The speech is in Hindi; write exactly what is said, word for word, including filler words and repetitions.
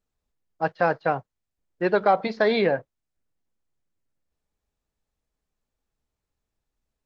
अच्छा अच्छा। ये तो काफी सही है।